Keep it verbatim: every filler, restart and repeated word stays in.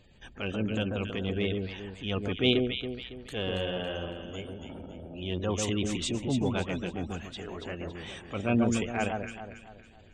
per exemple, entre el P N B i el P P, que deu ser difícil convocar aquesta conferència. Per tant, no ho sé, ara...